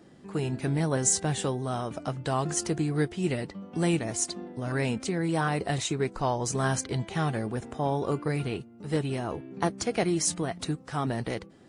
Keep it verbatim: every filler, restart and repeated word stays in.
Queen Camilla's special love of dogs to be repeated. Latest, Lorraine teary-eyed as she recalls last encounter with Paul O'Grady. Video, at Tickety Split two commented,